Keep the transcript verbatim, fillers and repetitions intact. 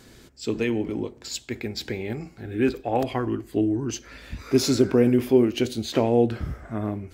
So they will look spick and span, and it is all hardwood floors. This is a brand new floor that was just installed. Um,